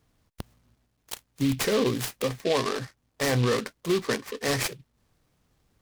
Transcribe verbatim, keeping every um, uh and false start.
He chose the former and wrote "Blueprint for Action".